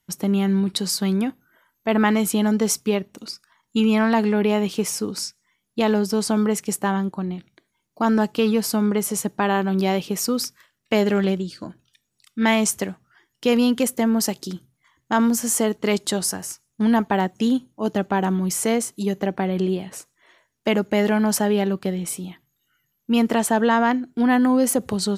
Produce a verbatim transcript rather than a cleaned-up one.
tenían mucho sueño, permanecieron despiertos y vieron la gloria de Jesús y a los dos hombres que estaban con él. Cuando aquellos hombres se separaron ya de Jesús, Pedro le dijo: Maestro, qué bien que estemos aquí. Vamos a hacer tres chozas, una para ti, otra para Moisés y otra para Elías. Pero Pedro no sabía lo que decía. Mientras hablaban, una nube se posó